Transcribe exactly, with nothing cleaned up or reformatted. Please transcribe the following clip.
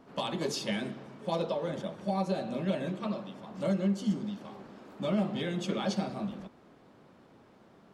把这个钱花在刀刃上，花在能让人看到的地方，能让人记住的地方，能让别人去来钱塘的地方。